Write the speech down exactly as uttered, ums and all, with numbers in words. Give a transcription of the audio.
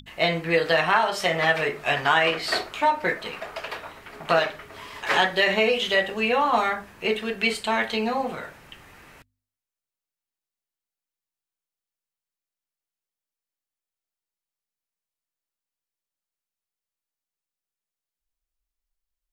and build a house and have a, a nice property. But at the age that we are, it would be starting over.